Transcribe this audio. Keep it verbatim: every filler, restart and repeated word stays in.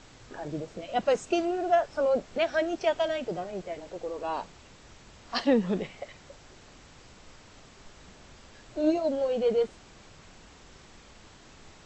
感じですね。やっぱりスケジュールが、そのね、半日空かないとダメみたいなところがあるので。いい思い出です。